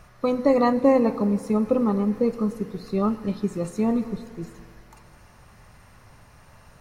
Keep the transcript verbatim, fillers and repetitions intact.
Fue integrante de la Comisión Permanente de Constitución, Legislación y Justicia.